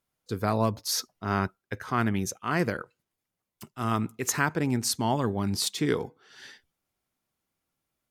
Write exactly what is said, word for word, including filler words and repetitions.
developed uh, economies either. Um, it's happening in smaller ones too.